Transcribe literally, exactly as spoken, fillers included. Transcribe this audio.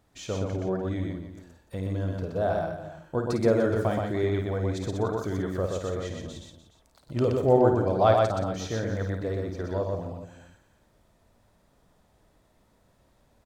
shown toward you. Amen to that. Work together to find creative ways to work through your frustrations. You look forward to a lifetime of sharing every day with your loved one.